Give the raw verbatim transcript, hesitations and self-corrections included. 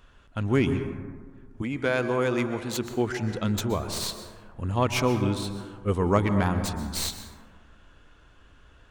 And we, we bear loyally what is apportioned unto us, on hard shoulders over rugged mountains.